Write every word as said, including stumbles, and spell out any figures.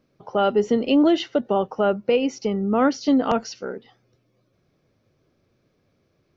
Club is an English football club based in Marston, Oxford.